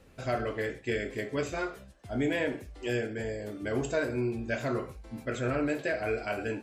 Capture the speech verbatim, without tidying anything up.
Dejarlo que, que, que cueza. A mí me, eh, me, me gusta dejarlo personalmente al, al dente.